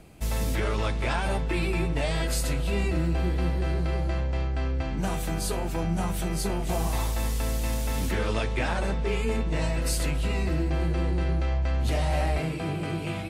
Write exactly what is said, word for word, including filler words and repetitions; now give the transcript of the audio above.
Girl, I gotta be next to you. Nothing's over, nothing's over. Girl, I gotta be next to you. Yeah.